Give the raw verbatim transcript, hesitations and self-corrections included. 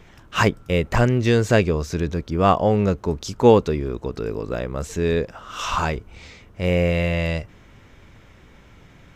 はい、えー、単純作業をするときは音楽を聴こうということでございます。はい。えー